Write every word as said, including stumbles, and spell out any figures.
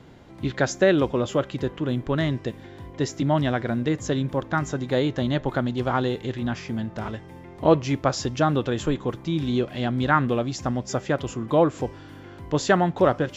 Il castello, con la sua architettura imponente, testimonia la grandezza e l'importanza di Gaeta in epoca medievale e rinascimentale. Oggi, passeggiando tra i suoi cortili e ammirando la vista mozzafiato sul golfo, possiamo ancora percepire